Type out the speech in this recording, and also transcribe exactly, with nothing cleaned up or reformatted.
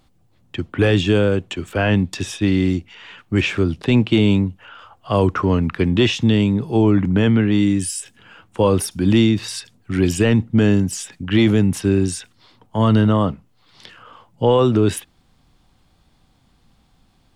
to pleasure, to fantasy, wishful thinking, outward conditioning, old memories, false beliefs, resentments, grievances, on and on. All those